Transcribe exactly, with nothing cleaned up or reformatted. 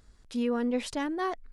Do you understand that?